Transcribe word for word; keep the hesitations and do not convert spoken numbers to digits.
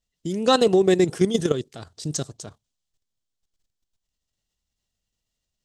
인간의 몸에는 금이 들어있다. 진짜 가짜?